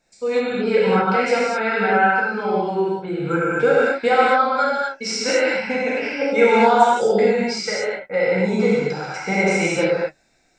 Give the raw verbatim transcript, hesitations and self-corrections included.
Soyun bir makyaj yapmaya merakının olduğu bir bölümdü. Bir yandan da, işte, Yılmaz o gün, işte, eee, "Niğde" miydi artık neresiydi?